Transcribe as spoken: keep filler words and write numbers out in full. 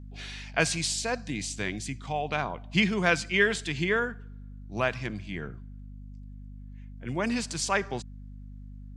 As he said these things, he called out, "He who has ears to hear, let him hear." And when his disciples